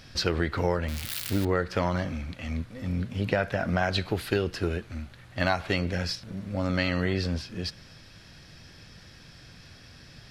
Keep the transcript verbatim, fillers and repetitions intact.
It's a recording. We worked on it, and, and, and he got that magical feel to it, and, and I think that's one of the main reasons is